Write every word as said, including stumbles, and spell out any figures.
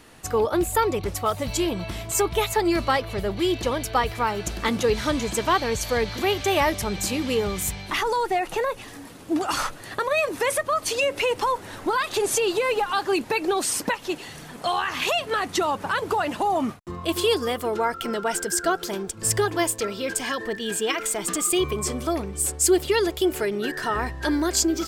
Glasgow on Sunday the twelfth of June, so get on your bike for the Wee Jaunt bike ride and join hundreds of others for a great day out on two wheels. Hello there, can I... Am I invisible to you people? Well, I can see you, you ugly big-nosed spicky. Oh, I hate my job. I'm going home. If you live or work in the west of Scotland, ScotWest are here to help with easy access to savings and loans. So if you're looking for a new car, a much-needed